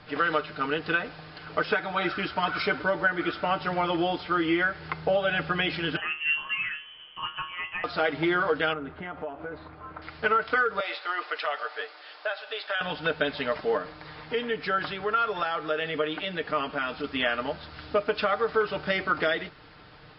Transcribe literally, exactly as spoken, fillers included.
Thank you very much for coming in today. Our second Ways To sponsorship program, we can sponsor one of the Wolves for a year. All that information is outside here or down in the camp office. And our third way is through photography. That's what these panels and the fencing are for. In New Jersey, we're not allowed to let anybody in the compounds with the animals, but photographers will pay for guided